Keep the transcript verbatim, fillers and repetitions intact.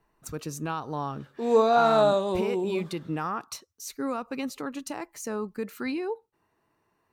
which is not long. Whoa. Um, Pitt, you did not screw up against Georgia Tech, so good for you.